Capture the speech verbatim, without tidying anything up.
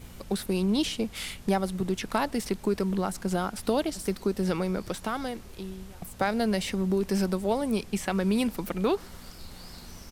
у своїй ніші. Я вас буду чекати. Слідкуйте, будь ласка, за сторіс, слідкуйте за моїми постами. І я впевнена, що ви будете задоволені. І саме мій інфопродукт